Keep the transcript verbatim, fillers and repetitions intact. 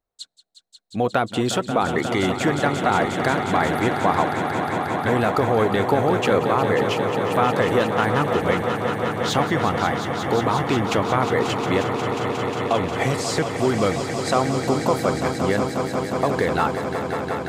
Một tạp chí xuất bản định kỳ chuyên đăng tải các bài viết khoa học. Đây là cơ hội để cô hỗ trợ Babbage và thể hiện tài năng của mình. Sau khi hoàn thành, cô báo tin cho Babbage biết. Ông hết sức vui mừng, song cũng có phần ngạc nhiên. Ông kể lại,